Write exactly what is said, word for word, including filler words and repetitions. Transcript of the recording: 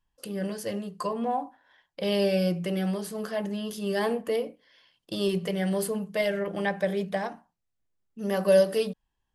que yo no sé ni cómo. Eh, teníamos un jardín gigante y teníamos un perro, una perrita. Me acuerdo que